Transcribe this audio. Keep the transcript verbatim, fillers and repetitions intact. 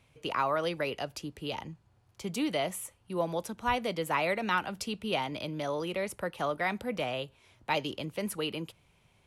the hourly rate of T P N. To do this, you will multiply the desired amount of T P N in milliliters per kilogram per day by the infant's weight in